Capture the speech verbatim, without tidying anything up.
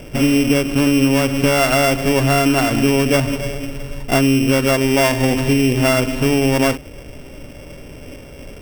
مديدة وساعاتها معدودة، أنزل الله فيها سورة